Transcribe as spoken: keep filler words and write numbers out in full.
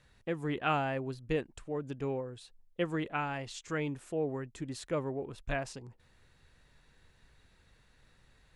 Every eye was bent toward the doors. Every eye strained forward to discover what was passing.